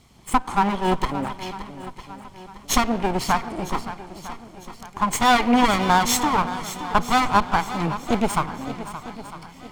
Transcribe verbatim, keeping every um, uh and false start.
Så kongeriget Danmark. Sådan blev det sagt i sig. Kong Frederik nyder en meget stor og bred opbakning i befolkningen.